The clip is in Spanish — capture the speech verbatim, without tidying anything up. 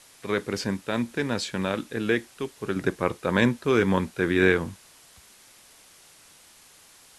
Representante Nacional electo por el departamento de Montevideo.